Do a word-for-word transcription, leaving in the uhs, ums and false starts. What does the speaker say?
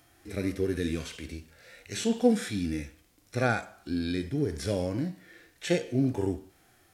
traditori degli ospiti, e sul confine tra le due zone c'è un gruppo